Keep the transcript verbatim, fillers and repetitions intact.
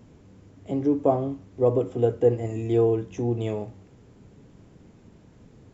Andrew Phang Robert Fullerton and Leo Choo Neo